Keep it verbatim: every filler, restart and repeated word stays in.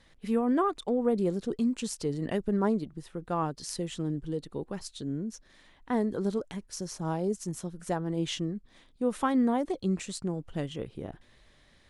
If you are not already a little interested and open-minded with regard to social and political questions, and a little exercised in self-examination, you will find neither interest nor pleasure here.